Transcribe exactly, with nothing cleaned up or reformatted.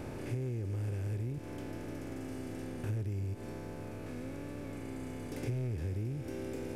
हे हमारा हरि, हरि, हे हरि।